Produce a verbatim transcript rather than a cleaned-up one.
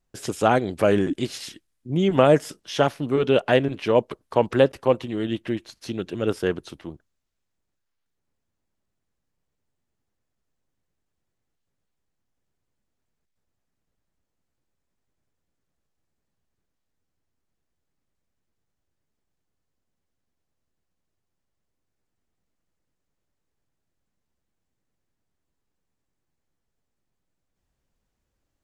das sagen, weil ich niemals schaffen würde, einen Job komplett kontinuierlich durchzuziehen und immer dasselbe zu tun.